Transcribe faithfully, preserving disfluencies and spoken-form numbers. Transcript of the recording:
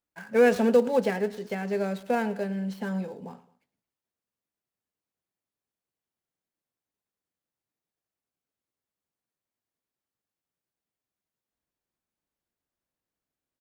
如果什么都不加，就只加这个蒜跟香油嘛。